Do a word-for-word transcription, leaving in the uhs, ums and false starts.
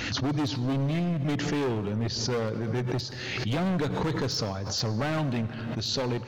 It's with this renewed midfield and this uh, this younger, quicker side surrounding the solid